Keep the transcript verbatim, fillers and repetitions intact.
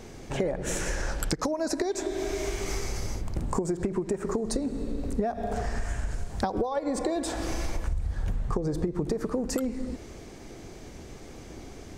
Here, the corners are good, causes people difficulty, yeah. Out wide is good, causes people difficulty.